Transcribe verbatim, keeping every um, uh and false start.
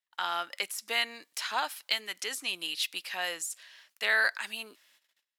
Um, it's been tough in the Disney niche because there, I mean,